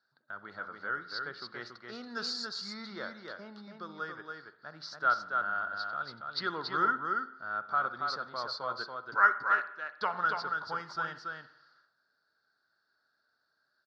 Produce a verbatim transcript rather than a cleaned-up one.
Uh, we have a very special guest in the studio. Can you believe it? Matty Studden, uh, Australian Jillaroo, uh, part of the New South Wales side that broke that dominance of Queensland.